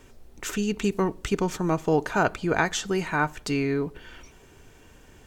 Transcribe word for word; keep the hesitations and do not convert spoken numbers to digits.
feed people people from a full cup. You actually have to